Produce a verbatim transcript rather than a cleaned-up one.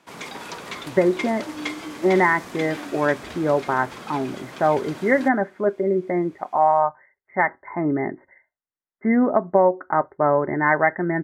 vacant, inactive, or a P O box only. So if you're going to flip anything to all check payments, do a bulk upload, and I recommend